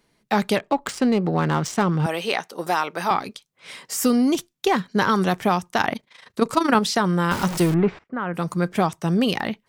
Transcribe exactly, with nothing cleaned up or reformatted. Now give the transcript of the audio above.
ökar också nivåerna av samhörighet och välbehag. Så nicka när andra pratar. Då kommer de känna att du lyssnar och de kommer prata mer.